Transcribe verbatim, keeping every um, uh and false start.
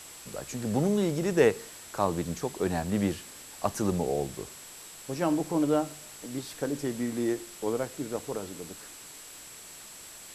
Çünkü bununla ilgili de Calvert'in çok önemli bir atılımı oldu. Hocam bu konuda biz kalite birliği olarak bir rapor hazırladık.